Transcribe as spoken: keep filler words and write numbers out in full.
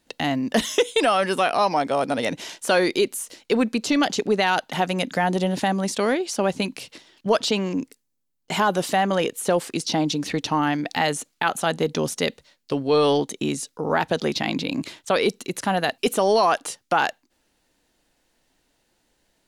And, you know, I'm just like, oh, my God, not again. So it's it would be too much without having it grounded in a family story. So I think watching how the family itself is changing through time as outside their doorstep, the world is rapidly changing. So it, it's kind of that, it's a lot, but